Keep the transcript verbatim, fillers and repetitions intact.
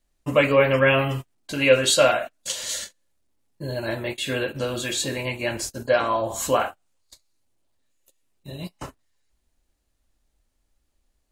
by going around to the other side. And then I make sure that those are sitting against the dowel flat. Okay.